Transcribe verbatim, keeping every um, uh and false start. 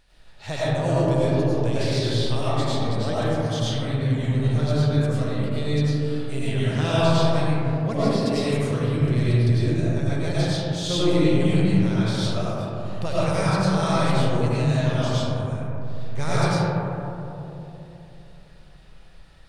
Had no basis, obviously, life was screaming, you and your husband, for your kids, in your house. I mean, what does it take for you to be able to do that? I mean, that's Soviet Union kind of stuff. But God's eyes were in that house. God's